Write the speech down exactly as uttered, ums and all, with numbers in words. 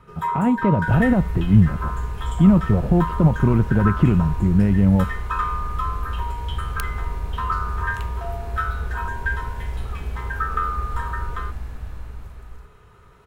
相手が誰だっていいんだと。猪木はほうきともプロレスができるなんていう名言を